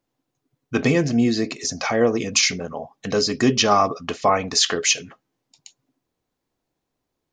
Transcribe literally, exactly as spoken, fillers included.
The band's music is entirely instrumental and does a good job of defying description.